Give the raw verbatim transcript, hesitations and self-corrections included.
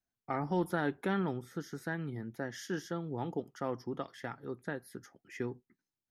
而后在干隆四十三年在士绅王拱照主导下又再次重修。